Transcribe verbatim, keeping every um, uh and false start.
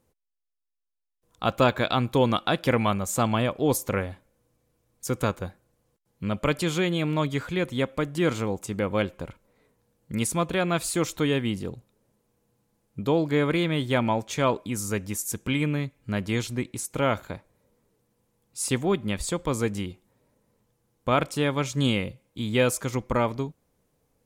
Атака Антона Акермана самая острая. Цитата. «На протяжении многих лет я поддерживал тебя, Вальтер, несмотря на все, что я видел. Долгое время я молчал из-за дисциплины, надежды и страха. Сегодня все позади. Партия важнее, и я скажу правду.